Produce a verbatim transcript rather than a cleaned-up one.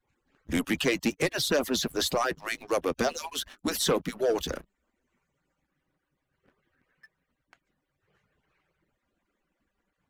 Lubricate the inner surface of the slide ring rubber bellows with soapy water.